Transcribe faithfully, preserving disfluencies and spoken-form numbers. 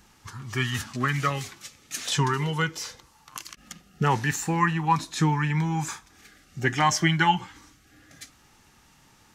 the window to remove it. Now, before you want to remove the glass window,